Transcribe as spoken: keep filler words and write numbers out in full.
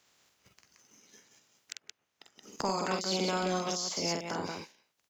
город зеленого цвета